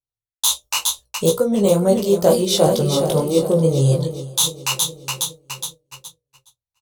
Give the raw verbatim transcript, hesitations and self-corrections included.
ikumi n'emwe okwiita ah'ishatu nootunga ikumi n'ina.